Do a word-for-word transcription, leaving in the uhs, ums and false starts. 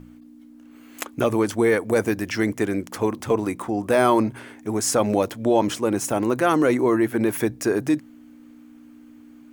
In other words, where, whether the drink didn't to- totally cool down, it was somewhat warm, shlenistan lagamrei, or even if it uh, did